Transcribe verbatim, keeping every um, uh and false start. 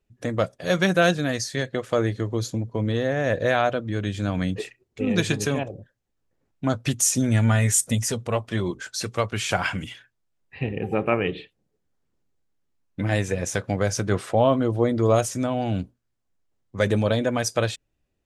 Tem ba- É verdade, né? Esfirra que eu falei que eu costumo comer é, é árabe originalmente. Que não É, deixa de ser originalmente um- árabe. uma pizzinha, mas tem seu próprio, seu próprio charme. Exatamente. Mas é, essa conversa deu fome, eu vou indo lá, senão vai demorar ainda mais para